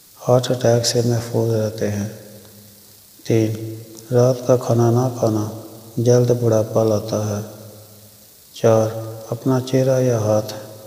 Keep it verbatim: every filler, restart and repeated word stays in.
Heart attack से महफूज रहते हैं। तीन, रात का खाना ना खाना, जल्द बुढ़ापा लाता है। चार, अपना चेहरा या हाथ